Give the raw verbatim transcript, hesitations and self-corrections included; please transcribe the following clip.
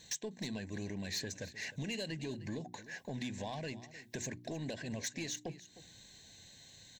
Stop nie, my broer en my suster. Moenie dat dit jou blok om die waarheid te verkondig en nog steeds op